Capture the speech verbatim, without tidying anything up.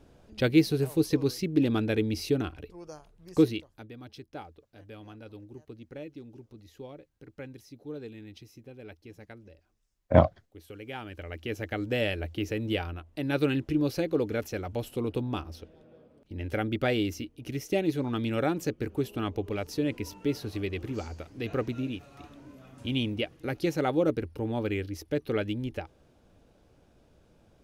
Ci ha chiesto se fosse possibile mandare missionari. Così abbiamo accettato e abbiamo mandato un gruppo di preti e un gruppo di suore per prendersi cura delle necessità della Chiesa caldea. Yeah. Questo legame tra la Chiesa caldea e la Chiesa indiana è nato nel primo secolo grazie all'Apostolo Tommaso. In entrambi i paesi i cristiani sono una minoranza e per questo una popolazione che spesso si vede privata dei propri diritti. In India la Chiesa lavora per promuovere il rispetto e la dignità.